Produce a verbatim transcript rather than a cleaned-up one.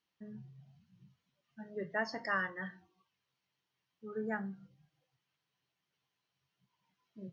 วันหยุดราชการนะรู้หรือยัง